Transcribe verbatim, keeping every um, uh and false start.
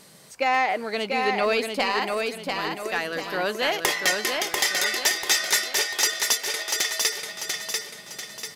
And we're gonna do the noise test. The noise test. Skylar throws it. Throws it.